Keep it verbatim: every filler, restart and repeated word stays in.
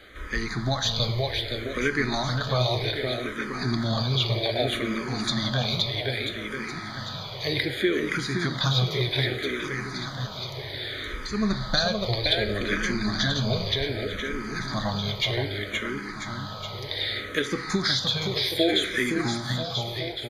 You can watch the watch the whatever you like well, in the mornings when they're off on T V, and you can feel because you feel passively affected. Some of the bad parts of religion in general, if not on YouTube, is the push to force people